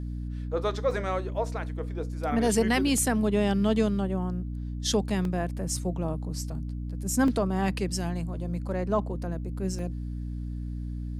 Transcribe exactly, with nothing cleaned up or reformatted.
Tehát csak azért, mert hogy azt látjuk a Fidesz tizenhárom... Mert ezért nem hiszem, hogy olyan nagyon-nagyon sok embert ez foglalkoztat. Tehát ezt nem tudom elképzelni, hogy amikor egy lakótelepi közért